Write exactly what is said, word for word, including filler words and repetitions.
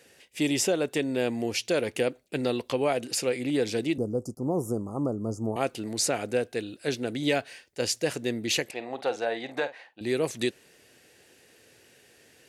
في رسالة مشتركة أن القواعد الإسرائيلية الجديدة التي تنظم عمل مجموعات المساعدات الأجنبية تستخدم بشكل متزايد لرفض